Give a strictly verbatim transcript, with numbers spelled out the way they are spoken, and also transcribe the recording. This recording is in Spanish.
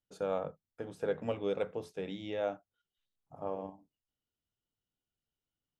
O sea, ¿te gustaría como algo de repostería? Ah,